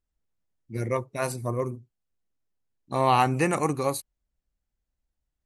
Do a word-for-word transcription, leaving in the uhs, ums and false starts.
جربت تعزف على الأورج؟ اه، عندنا أورج أصلا.